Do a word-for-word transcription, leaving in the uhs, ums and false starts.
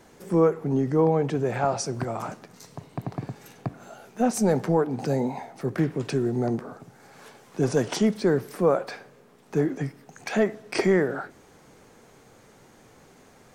foot when you go into the house of God. That's an important thing for people to remember, that they keep their foot, they, they take care